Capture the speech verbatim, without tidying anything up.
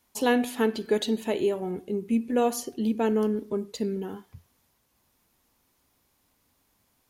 Ausland fand die Göttin Verehrung in Byblos, Libanon und Timna.